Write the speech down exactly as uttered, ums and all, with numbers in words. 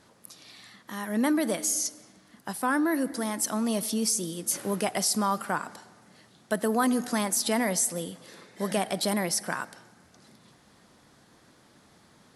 Uh, remember this, a farmer who plants only a few seeds will get a small crop, but the one who plants generously will get a generous crop.